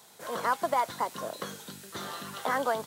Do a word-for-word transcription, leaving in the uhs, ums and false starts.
and alphabet pretzels. And I'm going